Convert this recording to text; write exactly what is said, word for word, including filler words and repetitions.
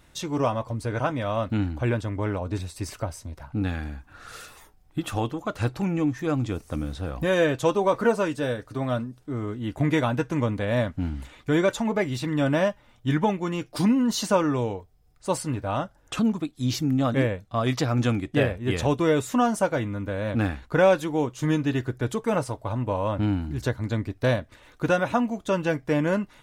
식으로 아마 검색을 하면 음. 관련 정보를 얻으실 수 있을 것 같습니다. 네. 이 저도가 대통령 휴양지였다면서요? 네, 저도가 그래서 이제 그동안 그, 이 공개가 안 됐던 건데 음. 여기가 천구백이십 년에 일본군이 군 시설로 썼습니다. 천구백이십 년 네. 아, 일제강점기 때. 네, 예. 저도에 순환사가 있는데 네. 그래가지고 주민들이 그때 쫓겨났었고 한번 음. 일제강점기 때. 그다음에 한국전쟁 때는